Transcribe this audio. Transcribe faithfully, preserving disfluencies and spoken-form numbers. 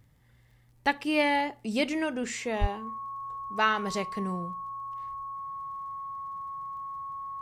tak je jednoduše vám řeknu